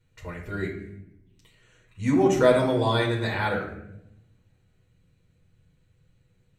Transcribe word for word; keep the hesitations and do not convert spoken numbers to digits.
twenty-three. You will tread on the lion and the adder.